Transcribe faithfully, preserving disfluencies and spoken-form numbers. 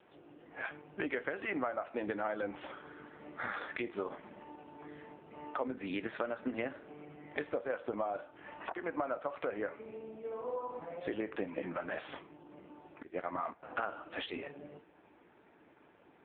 Wie gefällt Ihnen Weihnachten in den Highlands? Geht so. Kommen Sie jedes Weihnachten her? Ist das erste Mal. Ich bin mit meiner Tochter hier. Sie lebt in Inverness. Mit ihrer Mom. Ah, verstehe.